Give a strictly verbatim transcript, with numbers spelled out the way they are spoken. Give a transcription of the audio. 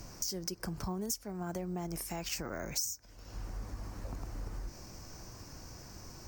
of the components from other manufacturers.